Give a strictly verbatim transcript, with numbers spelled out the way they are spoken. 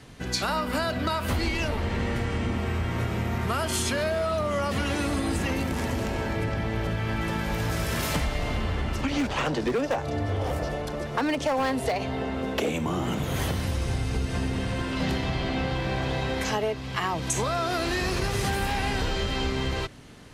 I've had my fill, my share of losing. What do you plan to do with that? I'm gonna kill Wednesday. Game on. Cut it out. What is